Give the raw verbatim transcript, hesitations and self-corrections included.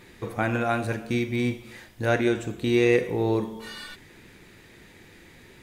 तो final answer की भी जारी हो चुकी है और